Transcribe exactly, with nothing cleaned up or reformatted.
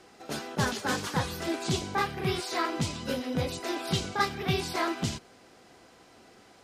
Папа стучит по крышам, дымно стучит по крышам.